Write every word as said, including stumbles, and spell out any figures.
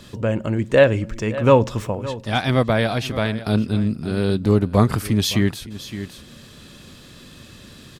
bij een annuïtaire hypotheek wel het geval is. Ja, en waarbij je als je bij een, een, een uh, door de bank gefinancierd